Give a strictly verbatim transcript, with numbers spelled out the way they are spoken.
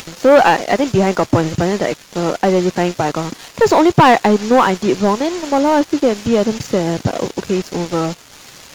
So I, I think behind got points, but then the actual identifying part I got. That's the only part I, I know I did wrong. Then walao I still get B, I damn sad. But okay, it's over.